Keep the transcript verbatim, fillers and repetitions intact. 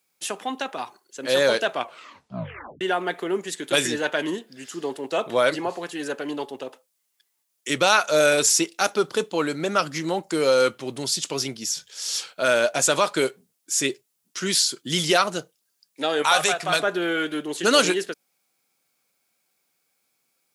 Surprendre ta part, ça me eh surprend ouais. ta part. Lillard McCollum, puisque toi Vas-y. tu les as pas mis du tout dans ton top, ouais. dis-moi pourquoi tu les as pas mis dans ton top. Eh bah, euh, c'est à peu près pour le même argument que euh, pour Doncic Porzingis, euh, à savoir que c'est plus Lillard. Non, mais on parle, avec pas, parle Ma... pas de, de Doncic Porzingis. Je... Parce...